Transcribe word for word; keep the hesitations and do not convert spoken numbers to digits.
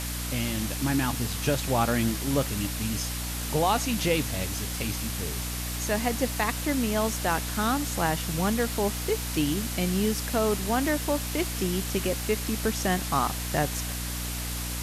and my mouth is just watering looking at these glossy JPEGs of tasty food. So head to factormeals.com slash wonderful50 and use code wonderful fifty to get fifty percent off. That's